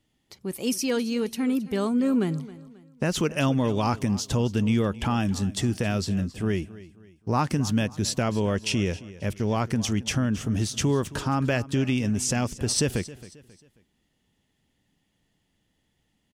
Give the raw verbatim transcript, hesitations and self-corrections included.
with A C L U attorney Bill Newman. That's what Elmer Lockins told the New York Times in two thousand three. Lockins met Gustavo Archilla after Lockins returned from his tour of combat duty in the South Pacific.